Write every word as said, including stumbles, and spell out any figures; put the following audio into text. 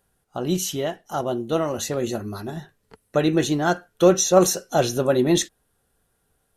Alícia abandona la seva germana per imaginar tots els esdeveniments.